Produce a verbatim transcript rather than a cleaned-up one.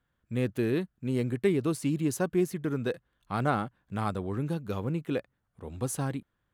நேத்து நீ என்கிட்ட ஏதோ சீரியஸா பேசிட்டு இருந்த, ஆனா நான் அத ஒழுங்கா கவனிக்கல, ரொம்ப சாரி.